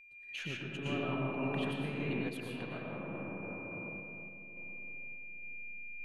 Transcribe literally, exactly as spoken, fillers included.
শুধু তোমার অন্য কোনো কিছুতে ইনভেস্ট করতে পারো।